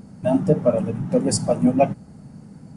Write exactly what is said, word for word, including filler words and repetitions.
Fascinante para la editorial española.